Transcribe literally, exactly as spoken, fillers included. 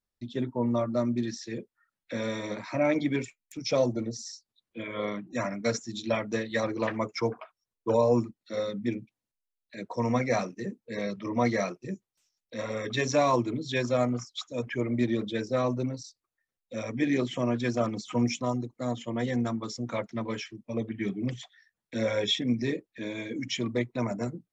tehlikeli konulardan birisi. E, herhangi bir suç aldınız. E, yani gazetecilerde yargılanmak çok doğal e, bir e, konuma geldi, e, duruma geldi. E, ceza aldınız. Cezanız işte atıyorum bir yıl ceza aldınız. E, bir yıl sonra cezanız sonuçlandıktan sonra yeniden basın kartına başvurup alabiliyordunuz. E, şimdi e, üç yıl beklemeden